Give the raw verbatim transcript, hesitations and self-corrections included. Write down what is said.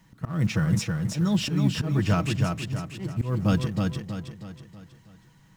car insurance, and they'll show you coverage options, your budget, budget, budget, budget.